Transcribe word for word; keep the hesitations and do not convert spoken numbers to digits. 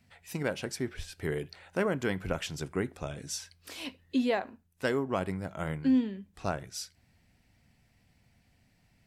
You think about Shakespeare's period, they weren't doing productions of Greek plays. Yeah. They were writing their own mm. plays.